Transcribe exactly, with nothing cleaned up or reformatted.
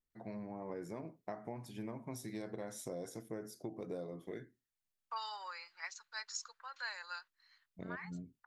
com uma lesão a ponto de não conseguir abraçar. Essa foi a desculpa dela, foi? Foi, essa foi a desculpa dela. Mas Uhum.